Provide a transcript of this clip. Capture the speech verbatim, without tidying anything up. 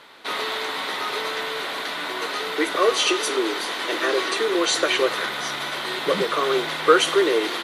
We've polished Sheet's moves and added two more special attacks, what we're calling Burst Grenade